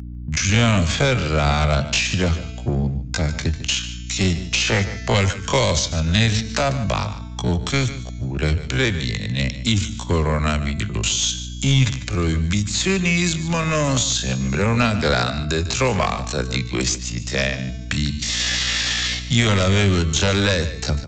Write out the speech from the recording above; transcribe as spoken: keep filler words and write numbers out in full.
Giuliano Ferrara ci racconta che, che c'è qualcosa nel tabacco che cura e previene il coronavirus. Il proibizionismo non sembra una grande trovata di questi tempi. Io l'avevo già letta